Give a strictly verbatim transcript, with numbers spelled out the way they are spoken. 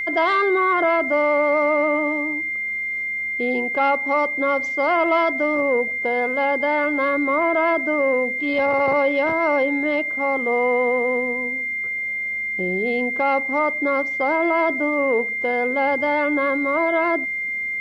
del maradok, inkább hat nap szaladok, tőled el nem maradok, jaj, jaj, meghalok. Inkább hat nap szaladok, tőled el nem maradok,